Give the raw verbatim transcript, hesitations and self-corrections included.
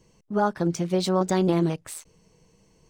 Welcome to Visual Dynamics.